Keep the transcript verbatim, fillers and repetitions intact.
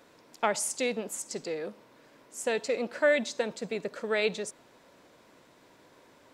our students to do. So to encourage them to be the courageous